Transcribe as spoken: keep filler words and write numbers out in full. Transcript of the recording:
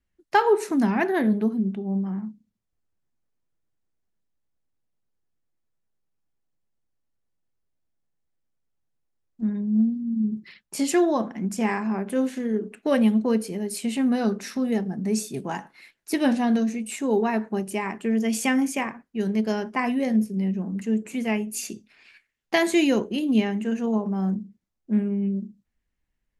到处哪儿的人都很多吗？嗯，其实我们家哈，就是过年过节的，其实没有出远门的习惯，基本上都是去我外婆家，就是在乡下有那个大院子那种，就聚在一起。但是有一年，就是我们，嗯。